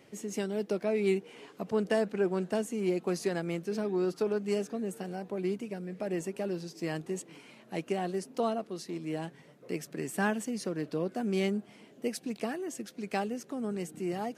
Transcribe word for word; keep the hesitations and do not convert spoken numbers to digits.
Si a uno le toca vivir a punta de preguntas y de cuestionamientos agudos todos los días cuando está en la política, me parece que a los estudiantes hay que darles toda la posibilidad de expresarse y sobre todo también de explicarles, explicarles con honestidad.